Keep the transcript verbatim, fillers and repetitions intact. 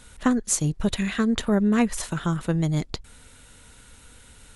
Fancy put her hand to her mouth for half a minute.